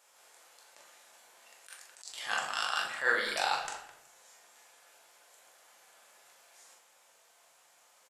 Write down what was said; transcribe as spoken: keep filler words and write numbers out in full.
Come on, hurry up.